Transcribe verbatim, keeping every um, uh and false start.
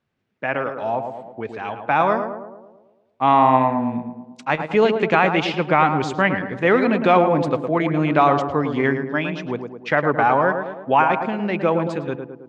better off without Bauer. Um, I feel like the guy they should have gotten was Springer. If they were going to go into the forty million dollars per year range with Trevor Bauer, why couldn't they go into the